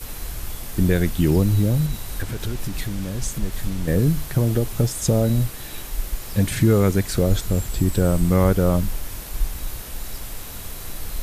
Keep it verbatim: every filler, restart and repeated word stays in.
in der Region hier. Er vertritt die Kriminellsten der Kriminellen, kann man glaube ich fast sagen. Entführer, Sexualstraftäter, Mörder.